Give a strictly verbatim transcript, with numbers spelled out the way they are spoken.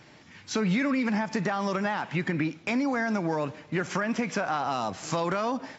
So you don't even have to download an app. You can be anywhere in the world. Your friend takes a, a, a photo,